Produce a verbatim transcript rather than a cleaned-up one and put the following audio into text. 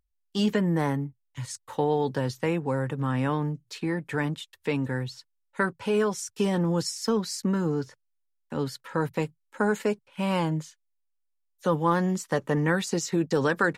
Even then, as cold as they were to my own tear-drenched fingers, her pale skin was so smooth. Those perfect, perfect hands. The ones that the nurses who delivered